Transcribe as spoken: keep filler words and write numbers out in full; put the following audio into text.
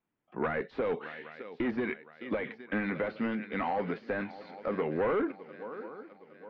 Right. So, is it like an investment in all the sense of the word?